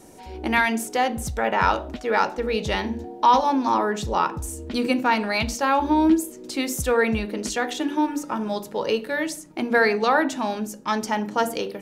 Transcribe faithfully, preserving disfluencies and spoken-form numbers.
and are instead spread out throughout the region, all on large lots. You can find ranch-style homes, two-story new construction homes on multiple acres, and very large homes on ten plus acre